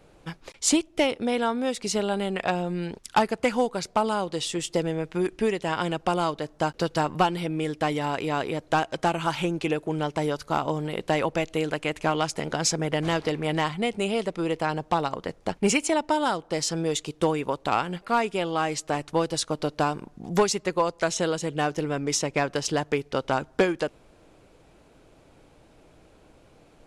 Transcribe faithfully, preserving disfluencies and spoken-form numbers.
Sitten meillä on myöskin sellainen äm, aika tehokas palautesysteemi. Me pyydetään aina palautetta tota, vanhemmilta ja, ja, ja tarhahenkilökunnalta, jotka on, tai opettajilta, ketkä on lasten kanssa meidän näytelmiä nähneet, niin heiltä pyydetään aina palautetta. Niin sitten siellä palautteessa myöskin toivotaan kaikenlaista, että voitaisiko, tota, voisitteko ottaa sellaisen näytelmän, missä käytäisiin läpi tota, pöytä